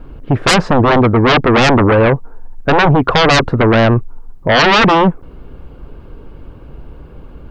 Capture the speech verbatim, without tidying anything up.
He fastened the end of the rope around the rail, and then he called out to the lamb, "All ready!"